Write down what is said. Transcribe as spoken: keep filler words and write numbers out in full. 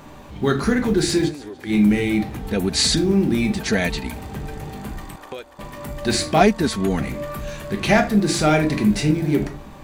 where critical decisions were being made that would soon lead to tragedy. But despite this warning, the captain decided to continue the